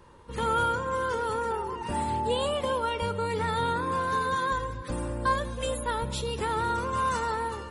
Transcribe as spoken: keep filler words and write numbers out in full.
ఏడు అడుగుల అగ్ని సాక్షిగా